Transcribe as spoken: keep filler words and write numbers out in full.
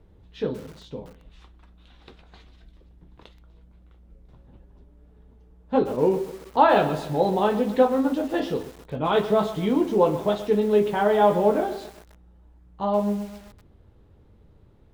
children's story. Hello, I am a small-minded government official. Can I trust you to unquestioningly carry out orders? Um...